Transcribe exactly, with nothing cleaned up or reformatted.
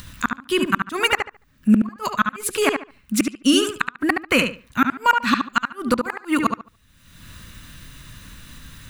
ᱟᱢᱠᱤᱢ ᱟᱸᱡᱚᱢᱮᱫᱟ? ᱱᱚᱣᱟ ᱫᱚ ᱟᱹᱲᱤᱥ ᱜᱮᱭᱟ ᱡᱮ ᱤᱧ ᱟᱯᱱᱟᱨᱛᱮ ᱟᱭᱢᱟ ᱫᱷᱟᱣ ᱟᱹᱨᱩ ᱫᱚᱦᱲᱟ ᱦᱩᱭᱩᱜᱼᱟ।